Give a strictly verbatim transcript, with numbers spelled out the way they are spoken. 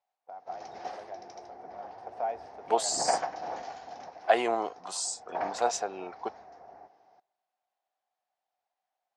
بص اي م... بص المسلسل كنت